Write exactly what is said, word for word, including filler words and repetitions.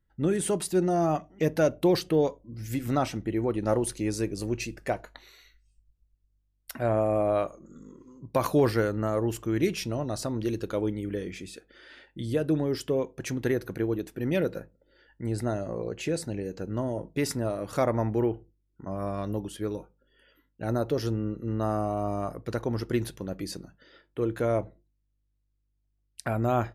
Ну и, собственно, это то, что в нашем переводе на русский язык звучит как э, похоже на русскую речь, но на самом деле таковой не являющийся. Я думаю, что почему-то редко приводят в пример это. Не знаю, честно ли это, но песня «Хара Мамбуру» э, «Ногу свело». Она тоже на, по такому же принципу написана. Только она